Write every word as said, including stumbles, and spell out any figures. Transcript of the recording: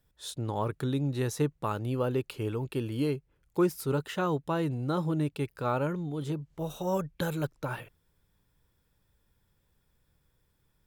Snorkelling जैसे पानी वाले खेलों के लिए कोई सुरक्षा उपाय न होने के कारण मुझे बहुत डर लगता है।